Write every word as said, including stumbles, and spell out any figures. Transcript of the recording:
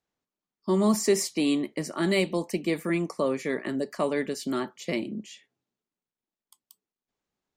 Homocysteine is unable to give ring closure and the color does not change.